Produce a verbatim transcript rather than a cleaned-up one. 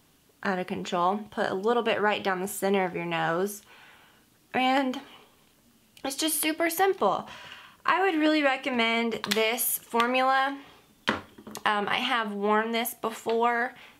out of control. Put a little bit right down the center of your nose. And it's just super simple. I would really recommend this formula. Um, I have worn this before